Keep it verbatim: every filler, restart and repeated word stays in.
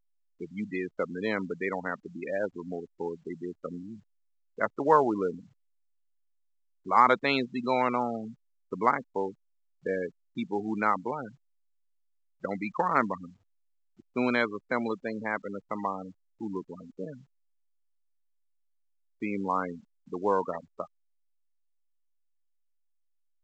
if you did something to them, but they don't have to be as remorseful if they did something to you. That's the world we live in. A lot of things be going on to black folks that people who not black don't be crying behind. As soon as a similar thing happened to somebody who looked like them, seemed like the world got stopped.